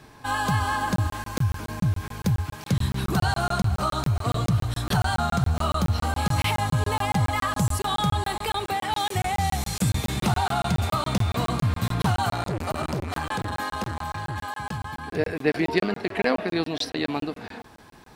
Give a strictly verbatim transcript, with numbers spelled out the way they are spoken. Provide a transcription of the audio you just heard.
Definitivamente creo que Dios nos está llamando